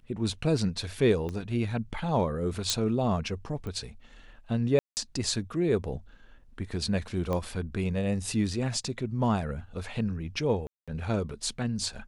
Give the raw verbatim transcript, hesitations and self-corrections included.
It was pleasant to feel that he had power over so large a property, and yet disagreeable, because Nekhludoff had been an enthusiastic admirer of Henry George and Herbert Spencer,